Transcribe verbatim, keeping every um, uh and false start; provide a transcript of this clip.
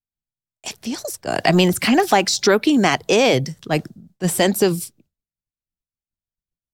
it feels good. I mean, it's kind of like stroking that id, like the sense of